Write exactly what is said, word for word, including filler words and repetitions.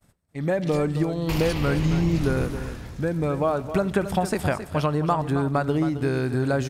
Et même euh, Lyon, même Lille, même euh, voilà, plein de clubs français, frère. Moi j'en ai marre de Madrid, de, de la Juve.